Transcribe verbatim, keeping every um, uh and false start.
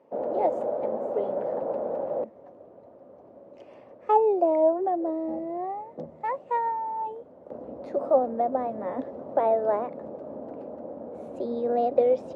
Yes, I'm freeing her. Hello, Mama. Hi, hi. ทุกคนบ๊ายบายนะ ไปแล้ว See you later.